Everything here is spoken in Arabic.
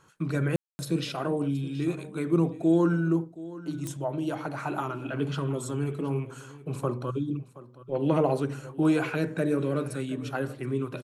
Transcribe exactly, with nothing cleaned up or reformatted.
مجمعين تفسير الشعراوي اللي جايبينه كله، يجي سبعمية وحاجه حلقه على الابلكيشن، منظمينه كده وم- ومفلترين. والله العظيم. وحاجات تانية ودورات زي مش عارف لمين